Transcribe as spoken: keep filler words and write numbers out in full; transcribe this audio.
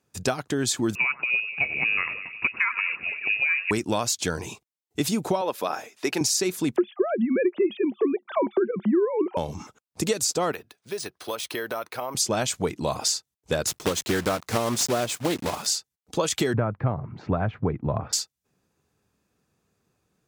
The doctors who are weight loss journey. If you qualify, they can safely prescribe you medication from the comfort of your own home. To get started, visit plushcare.com slash weight loss. That's plushcare.com slash weight loss. plushcare.com slash weight loss.